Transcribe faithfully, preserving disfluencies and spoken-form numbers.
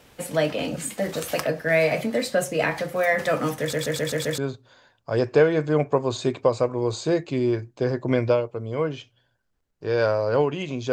leggings. They're just like a gray. I think they're supposed to be activewear. Don't know if there's... there's, there's, there's, there's... Aí até eu ia ver um pra você, que passar pra você, que até recomendaram pra mim hoje. É a, é a Origem, já